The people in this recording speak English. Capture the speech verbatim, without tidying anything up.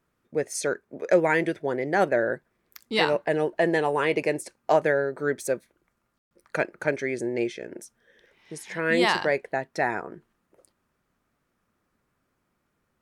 with cert- aligned with one another. Yeah. And, and, and then aligned against other groups of co- countries and nations. He's trying yeah. to break that down.